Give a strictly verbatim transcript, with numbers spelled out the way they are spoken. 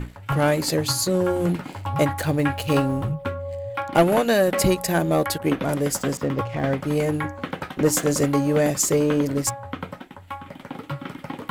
Christ, our soon and coming King. I want to take time out to greet my listeners in the Caribbean, listeners in the U S A, listeners